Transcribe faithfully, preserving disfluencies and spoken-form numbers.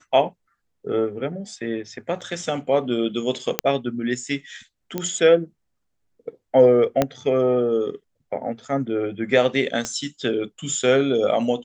A. Euh, vraiment, c'est, c'est pas très sympa de, de votre part de me laisser tout seul euh, entre, euh, en train de, de garder un site euh, tout seul, euh, à moi